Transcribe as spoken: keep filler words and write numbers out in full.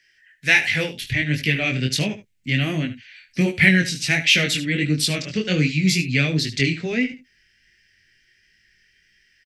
that helped Penrith get over the top, you know, and thought Penrith's attack showed some really good sides. I thought they were using Yeo as a decoy.